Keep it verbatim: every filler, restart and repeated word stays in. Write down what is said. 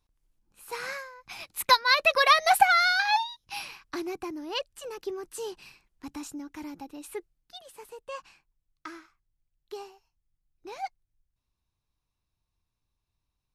さあ、捕まえてごらんなさい。あなたのエッチな気持ち、私の体ですっきりさせてあげる。